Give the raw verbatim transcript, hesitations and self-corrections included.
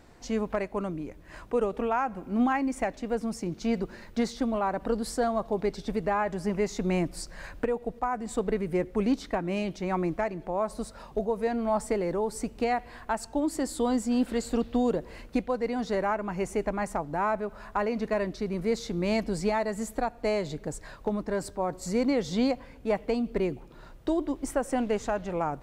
para a economia. Por outro lado, não há iniciativas no sentido de estimular a produção, a competitividade, os investimentos. Preocupado em sobreviver politicamente, em aumentar impostos, o governo não acelerou sequer as concessões em infraestrutura, que poderiam gerar uma receita mais saudável, além de garantir investimentos em áreas estratégicas, como transportes e energia e até emprego. Tudo está sendo deixado de lado.